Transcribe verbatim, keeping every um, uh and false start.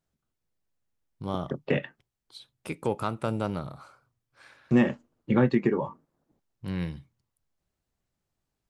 まあ、オッケ結構簡単だな。ー。ねえ、意外といけるわ。うん。